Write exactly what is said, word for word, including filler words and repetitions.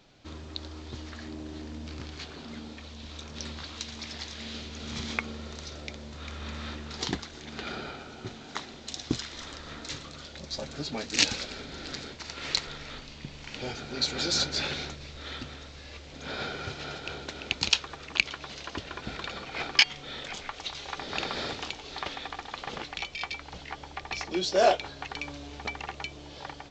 Looks like this might be a path of least resistance. Let's loose that.